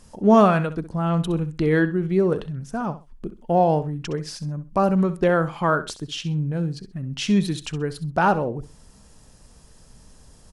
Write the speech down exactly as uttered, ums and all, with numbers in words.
One of the clowns would have dared reveal it himself, but all rejoice in the bottom of their hearts that she knows it and chooses to risk battle with